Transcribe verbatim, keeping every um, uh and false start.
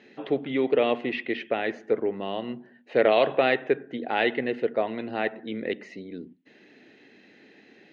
autobiografisch gespeister Roman verarbeitet die eigene Vergangenheit im Exil.